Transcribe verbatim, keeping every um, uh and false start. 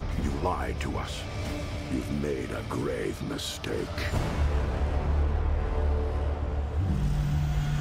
You lied to us. You've made a grave mistake.